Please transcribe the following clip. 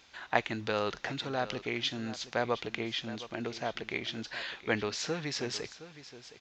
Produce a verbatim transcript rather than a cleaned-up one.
I can build console applications, web applications, Windows applications, Windows services,